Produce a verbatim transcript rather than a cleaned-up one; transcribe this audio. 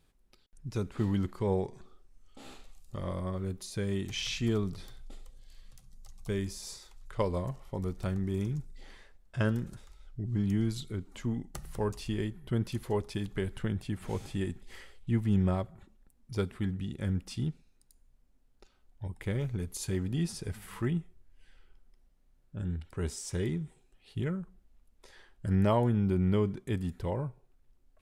that we will call, uh, let's say, shield base color for the time being, and we'll use a two forty-eight, twenty forty-eight by twenty forty-eight U V map that will be empty. Okay, let's save this, F three, and press save here. And now in the node editor,